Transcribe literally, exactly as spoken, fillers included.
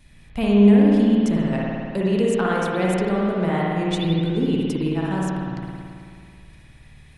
Paying no heed to her, Onita's eyes rested on the man whom she had believed to be her husband.